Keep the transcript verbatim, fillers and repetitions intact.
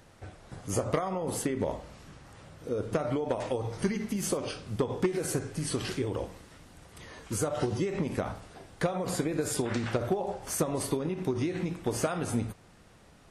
Za pravno osebo ta globa od tri tisoč do petdeset tisoč evrov. Za podjetnika, kamor seveda sodi tako samostojni podjetnik, posameznik,